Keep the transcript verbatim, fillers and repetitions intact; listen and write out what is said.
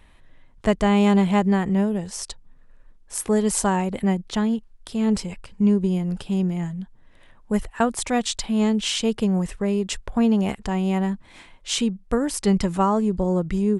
that Diana had not noticed, slid aside, and a gigantic Nubian came in. With outstretched hand shaking with rage, pointing at Diana, she burst into voluble abuse.